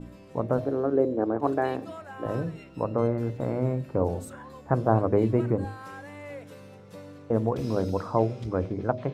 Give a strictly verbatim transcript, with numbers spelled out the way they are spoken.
bọn tôi sẽ lên nhà máy Honda. Đấy, bọn tôi sẽ kiểu tham gia vào cái dây chuyền, mỗi người một khâu, người thì lắp cách